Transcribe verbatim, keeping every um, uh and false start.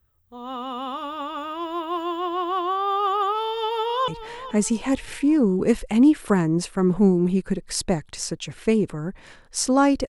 As he had few, if any, friends from whom he could expect such a favour, slight